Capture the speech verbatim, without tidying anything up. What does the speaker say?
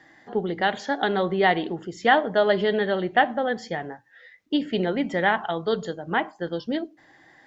publicar-se en el Diari Oficial de la Generalitat Valenciana i finalitzarà el dotze de maig de dos mil